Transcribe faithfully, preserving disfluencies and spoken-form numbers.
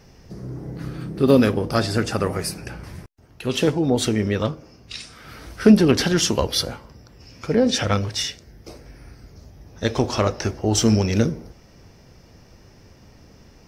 뜯어내고 다시 설치하도록 하겠습니다. 교체 후 모습입니다. 흔적을 찾을 수가 없어요. 그래야지 잘한 거지. 에코카라트 보수 무늬는